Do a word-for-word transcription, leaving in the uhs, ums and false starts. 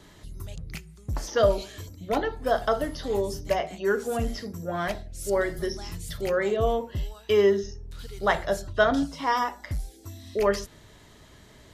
So one of the other tools that you're going to want for this tutorial is like a thumbtack or